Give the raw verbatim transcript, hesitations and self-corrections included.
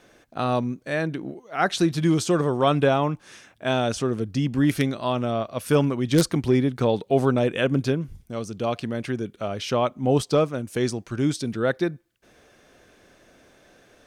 Um, and actually to do a sort of a rundown, uh, sort of a debriefing on a, a film that we just completed called Overnight Edmonton. That was a documentary that I shot most of and Faisal produced and directed.